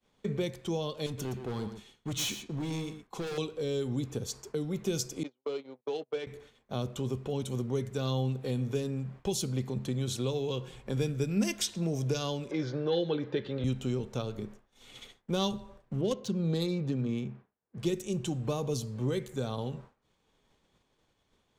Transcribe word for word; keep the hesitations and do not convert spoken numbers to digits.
back to our entry point, which we call a retest. A retest is where you go back uh, to the point of the breakdown and then possibly continues lower, and then the next move down is normally taking you to your target. Now, what made me get into Baba's breakdown